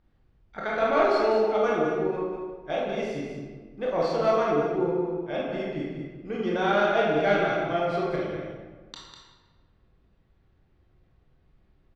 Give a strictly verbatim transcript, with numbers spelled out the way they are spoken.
Akatamanso Amanyɔkuo N D C ne Ɔsono Amanyɔkuo N D P no nyinaa adi Ghana man so pɛ.